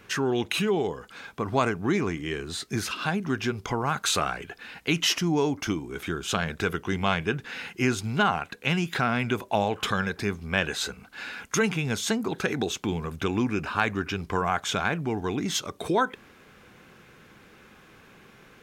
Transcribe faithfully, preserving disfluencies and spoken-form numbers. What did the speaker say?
natural cure. But what it really is, is hydrogen peroxide. H two O two, if you're scientifically minded, is not any kind of alternative medicine. Drinking a single tablespoon of diluted hydrogen peroxide will release a quart